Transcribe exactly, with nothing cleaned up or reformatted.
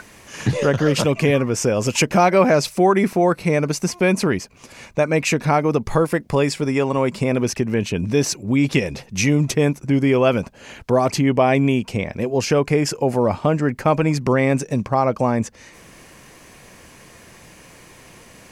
recreational cannabis sales. And Chicago has forty-four cannabis dispensaries. That makes Chicago the perfect place for the Illinois Cannabis Convention this weekend, June tenth through the eleventh. Brought to you by NECANN. It will showcase over one hundred companies, brands, and product lines